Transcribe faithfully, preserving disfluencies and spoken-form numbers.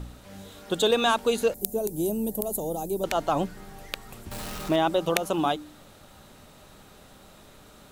तो चलिए मैं आपको इस इस वाले गेम में थोड़ा सा और आगे बताता हूँ। मैं यहाँ पे थोड़ा सा माइक